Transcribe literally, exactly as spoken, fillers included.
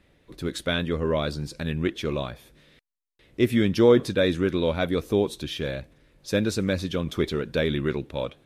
to expand your horizons and enrich your life. If you enjoyed today's riddle or have your thoughts to share, send us a message on Twitter at Daily Riddle Pod.